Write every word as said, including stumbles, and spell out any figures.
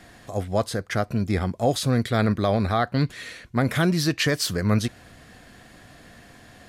auf WhatsApp chatten, die haben auch so einen kleinen blauen Haken. Man kann diese Chats, wenn man sie